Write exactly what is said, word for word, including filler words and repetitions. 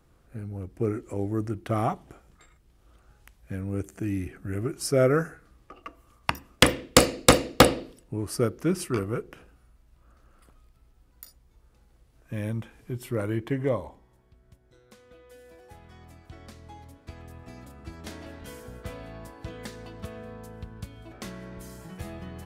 And we'll put it over the top. And with the rivet setter, we'll set this rivet, and it's ready to go.